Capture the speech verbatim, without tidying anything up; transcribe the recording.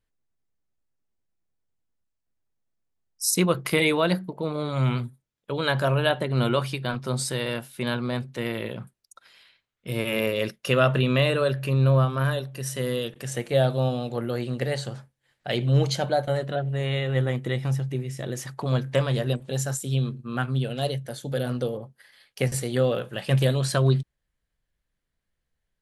Sí, pues que igual es como un- una carrera tecnológica, entonces finalmente eh, el que va primero, el que innova más, el que se, que se queda con, con los ingresos. Hay mucha plata detrás de, de la inteligencia artificial, ese es como el tema, ya la empresa así más millonaria está superando, qué sé yo, la gente ya no usa